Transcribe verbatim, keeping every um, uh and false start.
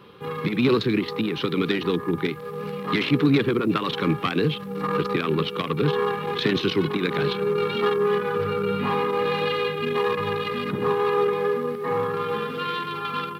Vivia a la sagristia, sota mateix del cloquer, i així podia fer brandar les campanes, estirant les cordes, sense sortir de casa.